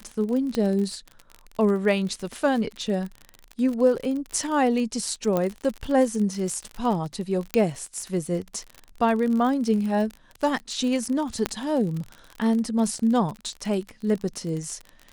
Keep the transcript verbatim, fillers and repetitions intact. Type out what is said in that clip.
the windows or arrange the furniture, you will entirely destroy the pleasantest part of your guest's visit by reminding her that she is not at home and must not take liberties